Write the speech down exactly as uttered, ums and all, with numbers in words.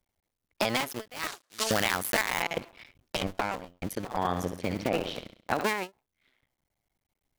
And that's without going outside and falling into the arms of temptation. Okay?